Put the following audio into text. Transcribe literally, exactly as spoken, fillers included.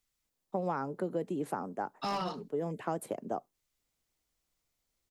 通往各个地方的，然后你不用掏钱的。